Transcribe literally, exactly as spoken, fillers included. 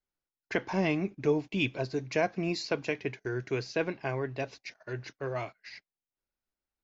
"Trepang" dove deep as the Japanese subjected her to a seven-hour depth-charge barrage.